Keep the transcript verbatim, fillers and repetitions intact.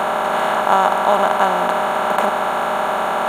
uh, on um,